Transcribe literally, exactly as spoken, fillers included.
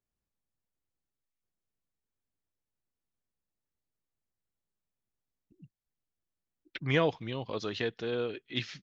Mir auch, mir auch. Also ich hätte, ich